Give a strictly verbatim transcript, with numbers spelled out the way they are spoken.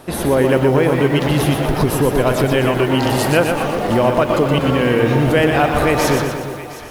soit élaboré en deux mille dix-huit pour que ce soit opérationnel en deux mille dix-neuf. Il n'y aura pas de commune nouvelle après cette